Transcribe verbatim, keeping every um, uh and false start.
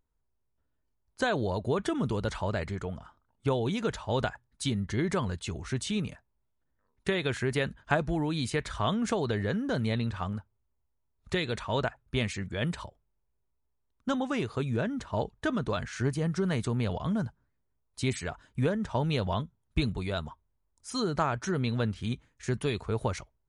在我国这么多的朝代之中啊，有一个朝代仅执政了九十七年，这个时间还不如一些长寿的人的年龄长呢。这个朝代便是元朝。那么为何元朝这么短时间之内就灭亡了呢？其实啊，元朝灭亡并不冤枉，四大致命问题是罪魁祸首，